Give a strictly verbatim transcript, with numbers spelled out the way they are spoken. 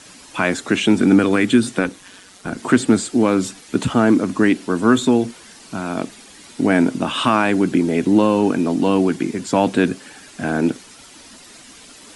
pious Christians in the Middle Ages that uh, Christmas was the time of great reversal, uh, when the high would be made low and the low would be exalted, and